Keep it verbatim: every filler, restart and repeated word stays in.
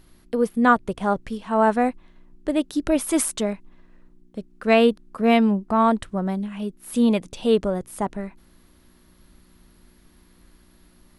It was not the Kelpie, however, but the keeper's sister, the great, grim, gaunt woman I had seen at the table at supper.